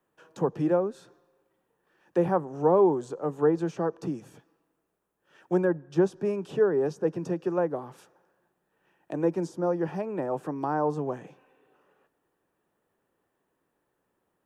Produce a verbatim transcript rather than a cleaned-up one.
torpedoes. They have rows of razor-sharp teeth. When they're just being curious, they can take your leg off, and they can smell your hangnail from miles away.